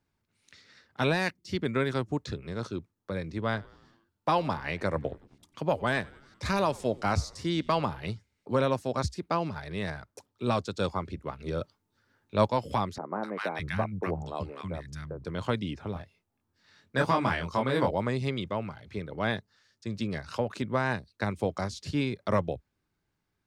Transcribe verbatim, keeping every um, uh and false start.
อันแรกที่เป็นเรื่องที่เขาพูดถึงเนี่ยก็คือประเด็นที่ว่าเป้าหมายกับระบบเขาบอกว่าถ้าเราโฟกัสที่เป้าหมายเวลาเราโฟกัสที่เป้าหมายเนี่ยเราจะเจอความผิดหวังเยอะแล้วก็ความสามารถในการปรับตัวของเราเนี่ยจะจะไม่ค่อยดีเท่าไหร่ในความหมายของเขาไม่ได้บอกว่าไม่ให้มีเป้าหมายเพียงแต่ว่าจริงๆอ่ะเขาคิดว่าการโฟกัสที่ระบบ